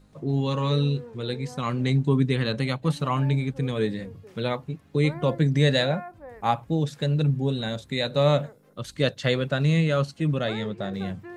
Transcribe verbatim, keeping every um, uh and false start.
Overall मतलब कि surrounding को भी देखा जाता है कि आपको सराउंडिंग की कितनी नॉलेज है। मतलब आपको कोई एक टॉपिक दिया जाएगा, आपको उसके अंदर बोलना है, उसकी या तो उसकी अच्छाई बतानी है या उसकी बुराइयां बतानी है।